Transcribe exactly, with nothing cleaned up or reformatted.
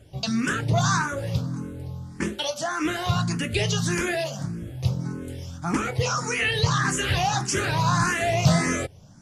And my pride, every time I get to get you through it, I hope you realize I have tried.